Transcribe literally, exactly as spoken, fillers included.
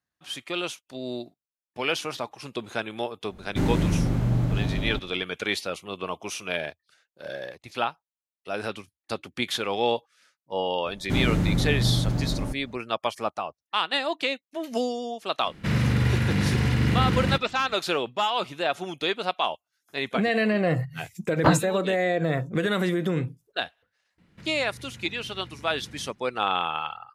κιόλας που πολλές φορές θα ακούσουν το, μηχανικό, το μηχανικό τους, τον engineer, τον τελεμετρίστα, ας πούμε, θα τον ακούσουν ε, τυφλά. Δηλαδή θα του, θα του πει, ξέρω εγώ, ο engineer ότι ξέρεις, σε αυτή τη στροφή μπορείς να πας flat out. Α, ναι, οκ, okay, βου, βου, flat out. Μα μπορεί να πεθάνω, ξέρω εγώ. Μπα, όχι, δε, αφού μου το είπε, θα πάω. Δεν υπάρχει. Ναι, ναι, ναι, ναι. ναι. Τον εμπιστεύονται, ναι. Δεν τον αμφισβητούν. Ναι. Και αυτούς κυρίως όταν τους βάζεις πίσω από ένα